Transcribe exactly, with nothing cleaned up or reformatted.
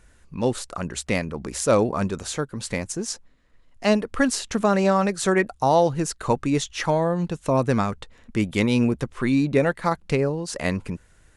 most understandably so under the circumstances, and Prince Trevannion exerted all his copious charm to thaw them out, beginning with the pre-dinner cocktails and